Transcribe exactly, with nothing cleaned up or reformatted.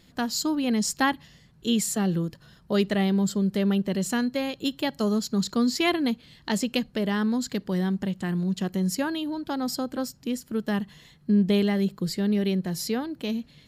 su bienestar y salud. Hoy traemos un tema interesante y que a todos nos concierne, así que esperamos que puedan prestar mucha atención y junto a nosotros disfrutar de la discusión y orientación que